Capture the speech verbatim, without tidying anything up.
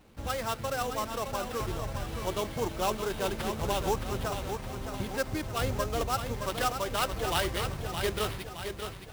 ହାତରେ ଆଉ ମାତ୍ର ପାଞ୍ଚ ଦିନ पदमपुर ग्राउंड में चली घमाघोट प्रचार बीजेपी मंगलवार को प्रचार मैदान के लाए गए केंद्र